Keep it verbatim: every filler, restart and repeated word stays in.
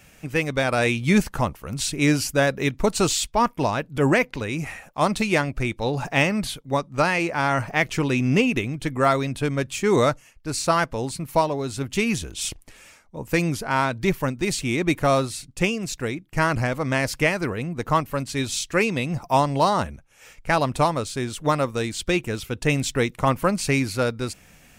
The thing about a youth conference is that it puts a spotlight directly onto young people and what they are actually needing to grow into mature disciples and followers of Jesus. Well, things are different this year because Teen Street can't have a mass gathering. The conference is streaming online. Callum Thomas is one of the speakers for Teen Street Conference. He's uh,